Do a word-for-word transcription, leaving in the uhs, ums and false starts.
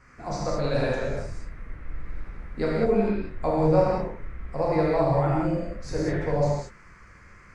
أصدق اللهجات. يقول أبو ذر رضي الله عنه: سمعت رسول